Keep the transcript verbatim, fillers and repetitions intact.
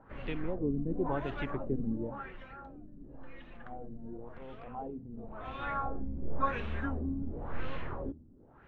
टिमिया गोविंदा की बहुत अच्छी पिक्चर मिली है।